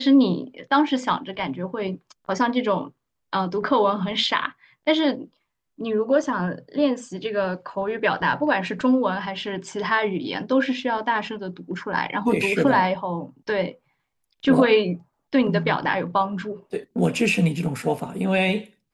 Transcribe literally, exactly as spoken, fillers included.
实你当时想着感觉会好像这种，嗯、呃，读课文很傻，但是你如果想练习这个口语表达，不管是中文还是其他语言，都是需要大声的读出来，然后对，读出是的，来以后，对，就我会对你的表嗯。达有帮助。对，我支持你这种说法，因为